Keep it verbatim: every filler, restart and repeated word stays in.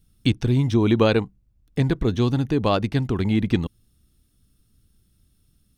ഇത്രയും ജോലിഭാരം എന്റെ പ്രചോദനത്തെ ബാധിക്കാൻ തുടങ്ങിയിരിക്കുന്നു.